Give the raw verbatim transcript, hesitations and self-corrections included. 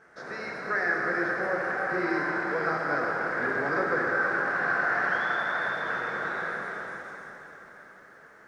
Steve Graham finished fourth. He will not medal. He is one of the favorites.